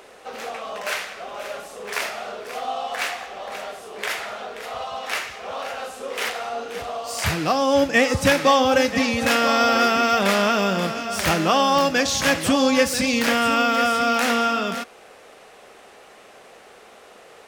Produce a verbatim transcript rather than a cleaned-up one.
سلام اعتبار دینم، سلام عشق توی سینم.